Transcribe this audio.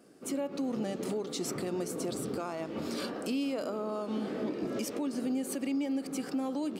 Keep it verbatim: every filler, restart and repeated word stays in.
Литературная творческая мастерская и э, использование современных технологий.